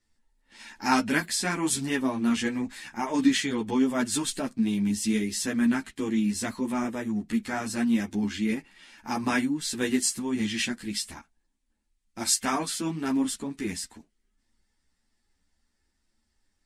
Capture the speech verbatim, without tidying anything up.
A drak sa rozhneval na ženu a odišiel bojovať s ostatnými z jej semena, ktorí zachovávajú prikázania Božie a majú svedectvo Ježiša Krista. A stál som na morskom piesku.